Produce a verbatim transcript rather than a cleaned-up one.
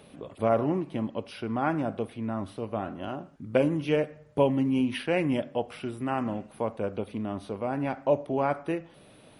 Warunkiem otrzymania dofinansowania będzie pomniejszenie o przyznaną kwotę dofinansowania opłaty